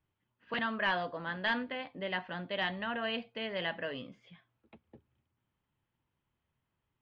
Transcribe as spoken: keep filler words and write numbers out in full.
Fue nombrado comandante de la frontera noroeste de la provincia.